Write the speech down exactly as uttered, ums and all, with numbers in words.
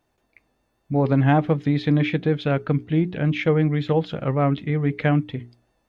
More than half of these initiatives are complete and showing results around Erie County.